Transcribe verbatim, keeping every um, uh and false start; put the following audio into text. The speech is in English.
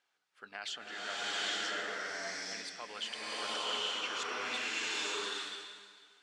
For National Geographic magazine, and is published in more than twenty feature stories.